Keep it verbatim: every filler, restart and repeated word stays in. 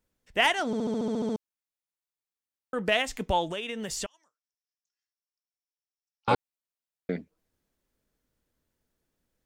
That eliminated basketball late in the summer.